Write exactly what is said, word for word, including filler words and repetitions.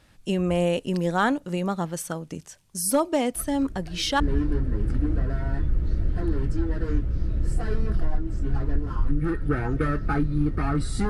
עם, עם איראן ועם ערב הסעודית. זו בעצם הגישה.